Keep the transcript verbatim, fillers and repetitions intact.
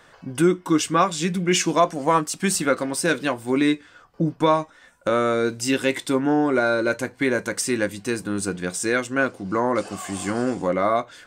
de cauchemar. J'ai doublé Shura pour voir un petit peu s'il va commencer à venir voler ou pas euh, directement l'attaque la, P, l'attaque C, la vitesse de nos adversaires. Je mets un coup blanc, la confusion, voilà.